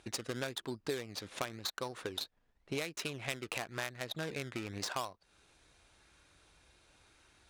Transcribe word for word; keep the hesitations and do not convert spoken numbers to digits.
Of the notable doings of famous golfers, the eighteen handicap man has no envy in his heart.